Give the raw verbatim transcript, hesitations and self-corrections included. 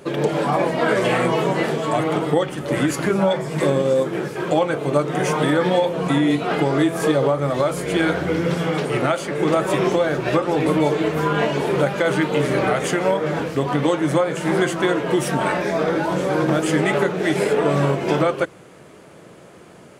Ako hoćete iskreno, one podatke što imamo i koalicija Vladana Vasića i naši podaci, to je vrlo, vrlo, da kažem, izjednačeno. Dok ne dođu zvanični izveštaji, tu smo. Znači, nikakvih podataka